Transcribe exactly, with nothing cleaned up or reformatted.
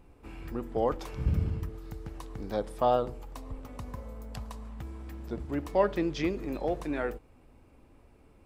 report. In that file, the report engine in OpenAI